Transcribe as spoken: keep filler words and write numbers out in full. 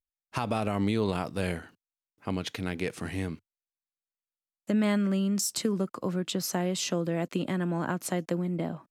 How about our mule out there? How much can I get for him? The man leans to look over Josiah's shoulder at the animal outside the window.